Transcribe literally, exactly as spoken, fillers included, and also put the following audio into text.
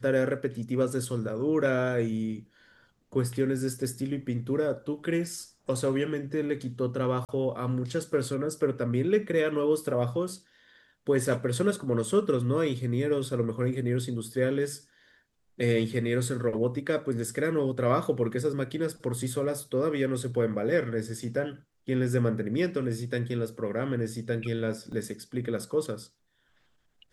tareas repetitivas de soldadura y cuestiones de este estilo y pintura. ¿Tú crees? O sea, obviamente le quitó trabajo a muchas personas, pero también le crea nuevos trabajos, pues a personas como nosotros, ¿no? A ingenieros, a lo mejor ingenieros industriales, eh, ingenieros en robótica, pues les crea nuevo trabajo, porque esas máquinas por sí solas todavía no se pueden valer, necesitan quien les dé mantenimiento, necesitan quien las programe, necesitan quien las, les explique las cosas.